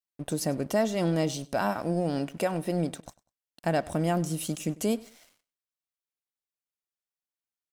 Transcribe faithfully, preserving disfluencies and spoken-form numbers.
auto-sabotage et on n'agit pas, ou en tout cas on fait demi-tour à la première difficulté.